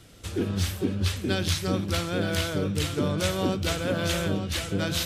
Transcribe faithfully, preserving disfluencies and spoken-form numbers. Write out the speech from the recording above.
نشناختمه به جان مادره.